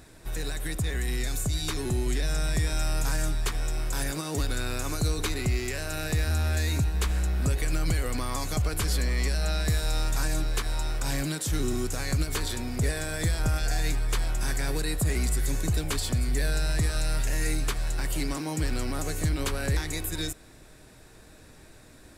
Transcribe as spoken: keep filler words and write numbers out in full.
Feel like criteria, M C U, yeah, yeah. I am, I am a winner, I'ma go get it, yeah, yeah. Look in the mirror, my own competition, yeah, yeah. I am, I am the truth, I am the vision, yeah, yeah. Ay. I got what it takes to complete the mission, yeah, yeah. Ay. I keep my momentum, I became the way. I get to this.